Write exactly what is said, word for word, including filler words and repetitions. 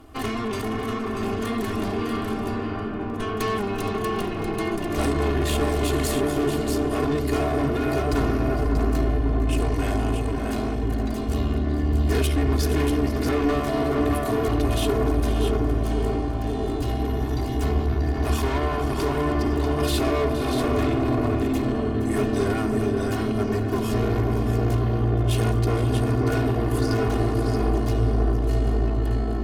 יש לי מספיק קטנה לבכות עכשיו. נכון, נכון, עכשיו אני יודע, יודע, אני פוחד שאתה